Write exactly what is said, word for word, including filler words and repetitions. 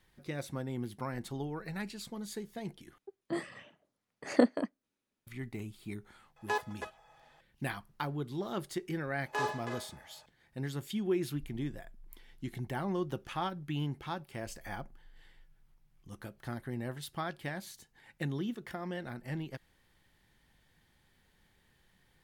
Yes, my name is Brian Talor, and I just want to say thank you for your day here with me. Now, I would love to interact with my listeners, and there's a few ways we can do that. You can download the Podbean podcast app, look up Conquering Everest Podcast, and leave a comment on any